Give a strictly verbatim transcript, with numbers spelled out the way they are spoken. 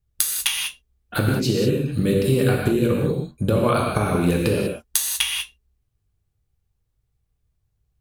Abicel med iye abiro doko apar wiye adek.